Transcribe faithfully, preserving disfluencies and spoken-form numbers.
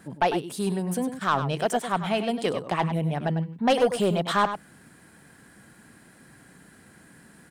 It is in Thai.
ไปอีกทีนึงซึ่งข่าวนี้ก็จะทำให้เรื่องเกี่ยวกับการเงินเนี่ยมันไม่โอเคในภาพ